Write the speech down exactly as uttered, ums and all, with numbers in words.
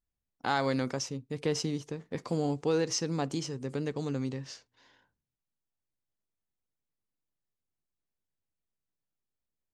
Ah, bueno, casi. Es que sí, viste. Es como poder ser matices, depende cómo lo mires.